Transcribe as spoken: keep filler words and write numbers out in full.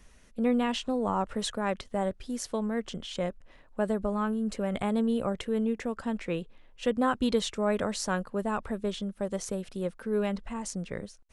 International law prescribed that a peaceful merchant ship, whether belonging to an enemy or to a neutral country, should not be destroyed or sunk without provision for the safety of crew and passengers.